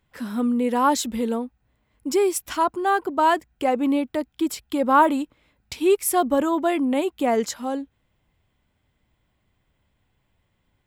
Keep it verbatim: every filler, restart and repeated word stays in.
हम निराश भेलहुँ जे स्थापनाक बाद कैबिनेटक किछु केबाड़ी ठीकसँ बरोबरि नहि कएल छल।